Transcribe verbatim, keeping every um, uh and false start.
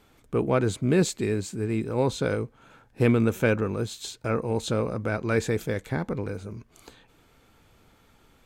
But what is missed is that he also, him and the Federalists, are also about laissez-faire capitalism.